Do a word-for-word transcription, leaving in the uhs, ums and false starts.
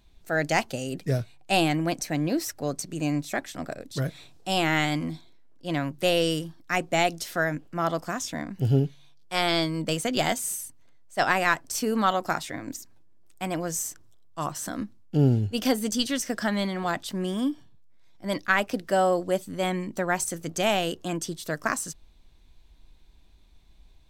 for a decade yeah. and went to a new school to be the instructional coach. Right. And, you know, they, I begged for a model classroom mm-hmm. and they said yes. So I got two model classrooms and it was awesome mm. because the teachers could come in and watch me and then I could go with them the rest of the day and teach their classes.